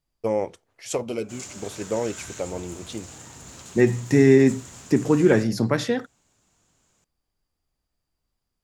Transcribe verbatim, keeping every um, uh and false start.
Dans- tu sors de la douche, tu brosses les dents et tu fais ta morning routine. Mais tes, tes produits là, ils sont pas chers?